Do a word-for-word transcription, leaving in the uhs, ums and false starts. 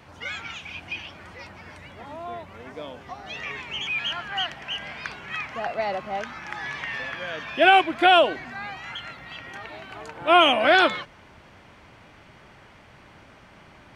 There you go. Set red, okay? Set red. Get open, Cole! Oh, him!